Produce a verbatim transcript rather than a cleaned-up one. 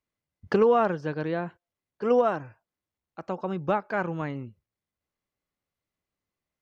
Keluar, Zakaria. Keluar. Atau kami bakar rumah ini.